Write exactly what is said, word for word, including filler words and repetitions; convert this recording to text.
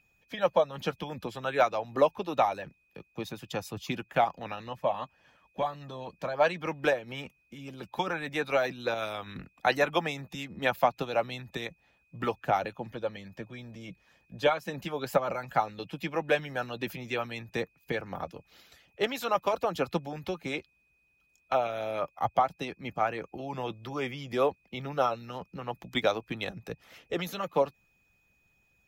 fino a quando a un certo punto sono arrivato a un blocco totale. Questo è successo circa un anno fa, quando tra i vari problemi il correre dietro al, um, agli argomenti mi ha fatto veramente bloccare completamente, quindi già sentivo che stava arrancando, tutti i problemi mi hanno definitivamente fermato e mi sono accorto a un certo punto che uh, a parte mi pare uno o due video in un anno non ho pubblicato più niente e mi sono accorto